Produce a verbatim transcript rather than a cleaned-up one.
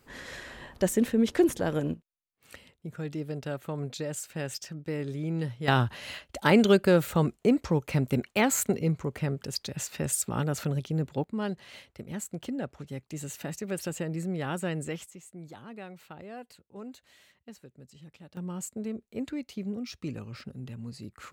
Das sind für mich Künstlerinnen. Nicole Deventer vom Jazzfest Berlin. Ja, Eindrücke vom Impro-Camp, dem ersten Impro-Camp des Jazzfests waren das von Regine Bruckmann, dem ersten Kinderprojekt dieses Festivals, das ja in diesem Jahr seinen sechzigsten Jahrgang feiert. Und es widmet sich erklärtermaßen dem Intuitiven und Spielerischen in der Musik.